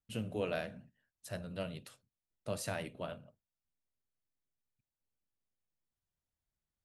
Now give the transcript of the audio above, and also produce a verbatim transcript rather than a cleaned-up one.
正过来，才能让你通到下一关了。